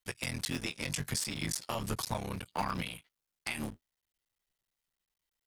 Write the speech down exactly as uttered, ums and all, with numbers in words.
into the intricacies of the cloned army and